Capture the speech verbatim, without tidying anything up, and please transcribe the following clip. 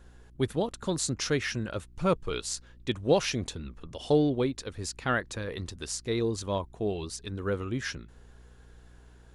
With what concentration of purpose did Washington put the whole weight of his character into the scales of our cause in the Revolution?